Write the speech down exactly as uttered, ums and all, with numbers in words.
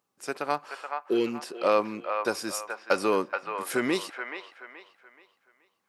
et cetera. Und ähm, das ist, also für mich,